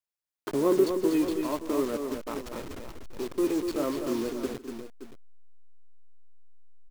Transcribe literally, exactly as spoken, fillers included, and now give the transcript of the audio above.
Columbus police also arrested five men, including some who listed